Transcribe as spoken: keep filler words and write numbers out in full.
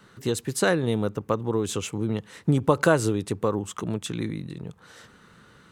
Я специально им это подбросил, чтобы вы мне не показываете по русскому телевидению.